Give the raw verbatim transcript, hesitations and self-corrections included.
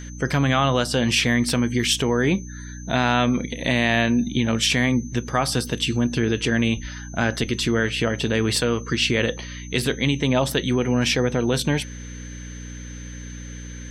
for coming on, Alessa, and sharing some of your story, um, and, you know, sharing the process that you went through, the journey uh, to get to where you are today. We so appreciate it. Is there anything else that you would want to share with our listeners?